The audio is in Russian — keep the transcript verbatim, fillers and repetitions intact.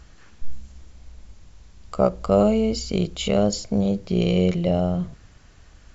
какая сейчас неделя